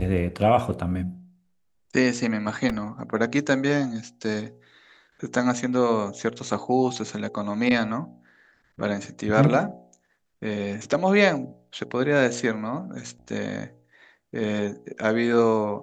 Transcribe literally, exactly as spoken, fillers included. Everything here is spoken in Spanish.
de trabajo también. Sí, sí, me imagino. Ah, por aquí también este, se están haciendo ciertos ajustes en la economía, ¿no? Para incentivarla. Ujú. Eh, estamos bien, se podría decir, ¿no? Este, eh, ha habido